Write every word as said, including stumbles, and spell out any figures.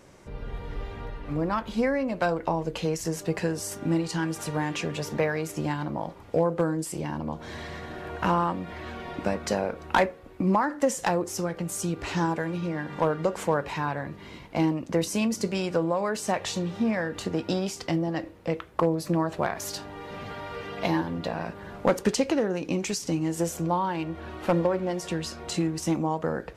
We're not hearing about all the cases because many times the rancher just buries the animal or burns the animal. Um, but uh, I mark this out so I can see a pattern here, or look for a pattern. And there seems to be the lower section here to the east, and then it, it goes northwest. And uh, what's particularly interesting is this line from Lloydminster to Saint Walburg.